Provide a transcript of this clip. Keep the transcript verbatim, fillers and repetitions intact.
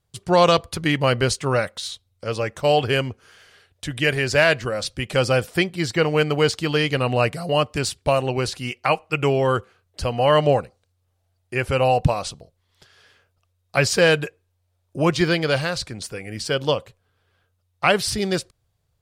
brought up to be my Mister X, as I called him to get his address because I think he's going to win the Whiskey League, and I'm like, I want this bottle of whiskey out the door tomorrow morning, if at all possible. I said, what'd you think of the Haskins thing? And he said, look, I've seen this